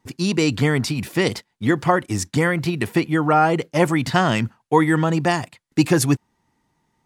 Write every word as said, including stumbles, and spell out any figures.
With eBay Guaranteed Fit, your part is guaranteed to fit your ride every time or your money back. Because with